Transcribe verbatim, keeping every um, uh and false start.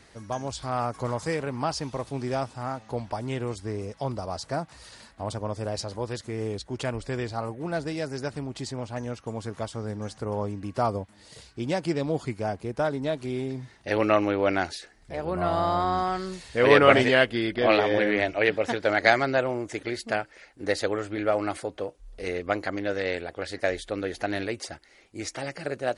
Vamos a conocer más en profundidad a compañeros de Onda Vasca. Vamos a conocer a esas voces que escuchan ustedes, algunas de ellas desde hace muchísimos años, como es el caso de nuestro invitado, Iñaki de Mújica. ¿Qué tal, Iñaki? Egunon, muy buenas. Egunon. Egunon, Iñaki. Qué Hola, bien. Muy bien. Oye, por cierto, me acaba de mandar un ciclista de Seguros Bilbao una foto. Eh, van camino de la clásica de Istondo y están en Leitza. Y está la carretera